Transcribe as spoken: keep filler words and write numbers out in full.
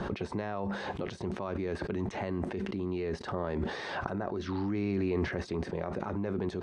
not just now, not just in five years, but in ten, fifteen years time. And that was really interesting to me. I've, I've never been to a